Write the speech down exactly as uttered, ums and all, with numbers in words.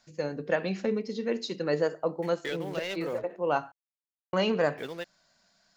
pensando. Pra mim foi muito divertido, mas as- algumas Eu não assim, desafios lembro. era pular. Lembra? Eu não lembro.